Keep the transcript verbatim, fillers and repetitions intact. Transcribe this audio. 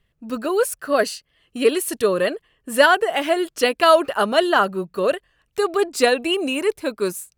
بہٕ گوٚوس خۄش ییٚلہ سٹورن زیادٕ اہل چیک آوٹ عمل لاگو کوٚر تہٕ بہٕ جلدی نیرتھ ہیوٚکس۔